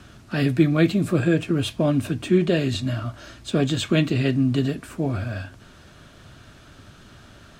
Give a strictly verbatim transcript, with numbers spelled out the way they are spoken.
I have been waiting for her to respond for two days now, so I just went ahead and did it for her.